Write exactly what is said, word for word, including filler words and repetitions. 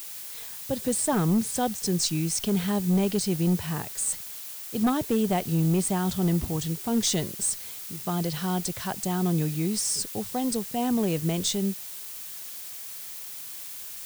But for some, substance use can have negative impacts. It might be that you miss out on important functions, you find it hard to cut down on your use, or friends or family have mentioned